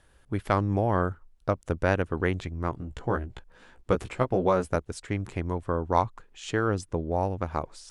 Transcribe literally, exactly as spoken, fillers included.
We found more up the bed of a raging mountain torrent, but the trouble was that the stream came over a rock sheer as the wall of a house.